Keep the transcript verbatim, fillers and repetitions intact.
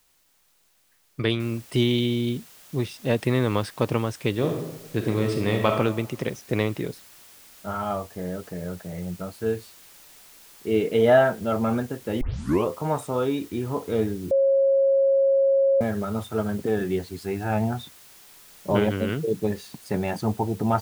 veinte. Uy, ya tiene nomás cuatro más que yo. Yo tengo diecinueve, va para los veintitrés, tiene veintidós. Ah, ok, ok, ok. Entonces, eh, ella normalmente te ayuda. Yo, como soy hijo, el hermano solamente de dieciséis años, Ujú. obviamente, pues se me hace un poquito más